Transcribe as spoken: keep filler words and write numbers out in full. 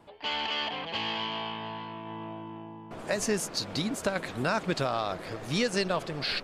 Es ist Dienstagnachmittag. Wir sind auf dem